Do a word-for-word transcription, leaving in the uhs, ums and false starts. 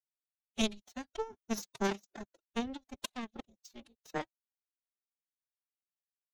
An ejector is placed at the end of the cavity to eject